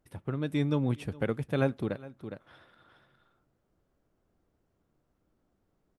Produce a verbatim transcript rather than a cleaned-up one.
Estás prometiendo mucho. Espero que esté a la altura.